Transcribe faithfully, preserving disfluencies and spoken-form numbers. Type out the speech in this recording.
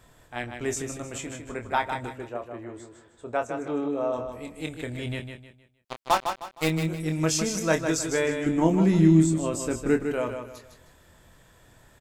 and placing in the machine and put it back in the fridge after use. So that's a little uh, in inconvenient. In, in machines like this where you normally use a separate uh,